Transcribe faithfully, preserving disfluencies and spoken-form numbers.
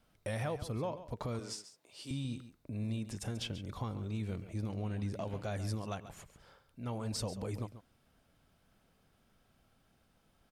It helps a lot because he needs attention. You can't leave him. He's not one of these other guys. He's not like, no insult, but he's not